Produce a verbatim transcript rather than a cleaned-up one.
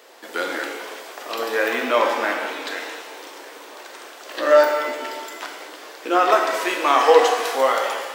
You been here? Oh yeah, you know it's not eating. All right. You know, I'd like to feed my horse before I